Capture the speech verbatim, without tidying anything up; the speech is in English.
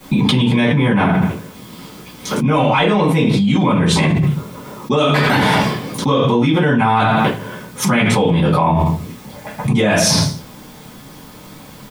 Can you connect me or not? No, I don't think you understand. Look, look, believe it or not, Frank told me to call. Yes.